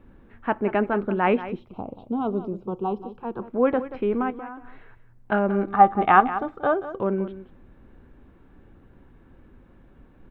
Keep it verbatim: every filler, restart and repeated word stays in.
hat eine ganz andere Leichtigkeit. Ne? Also dieses Wort Leichtigkeit, obwohl das Thema ja ähm, halt ein ernstes ist und